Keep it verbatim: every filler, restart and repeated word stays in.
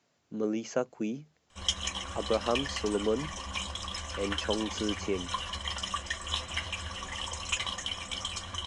Melissa Kwee, Abraham Solomon, and Chong Tze Chien.